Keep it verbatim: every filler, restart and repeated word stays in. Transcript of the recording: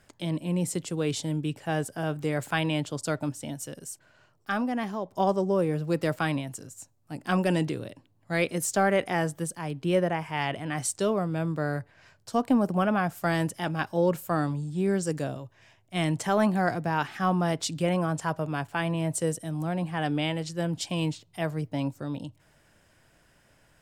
in any situation because of their financial circumstances. I'm going to help all the lawyers with their finances. Like, I'm going to do it, right? It started as this idea that I had, and I still remember talking with one of my friends at my old firm years ago and telling her about how much getting on top of my finances and learning how to manage them changed everything for me.